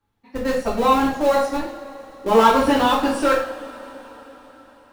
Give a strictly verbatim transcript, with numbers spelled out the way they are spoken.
Activists of law enforcement. While I was in office,